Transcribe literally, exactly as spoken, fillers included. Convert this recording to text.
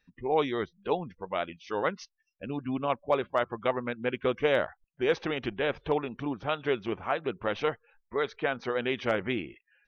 employers don't provide insurance and who do not qualify for government medical care. The estimated death toll includes hundreds with high blood pressure, breast cancer, and H I V.